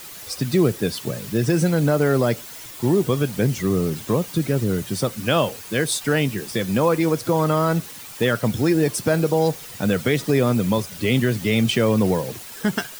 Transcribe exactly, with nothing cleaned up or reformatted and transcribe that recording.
is to do it this way. This isn't another, like, group of adventurers brought together to something. No, they're strangers. They have no idea what's going on. They are completely expendable, and they're basically on the most dangerous game show in the world.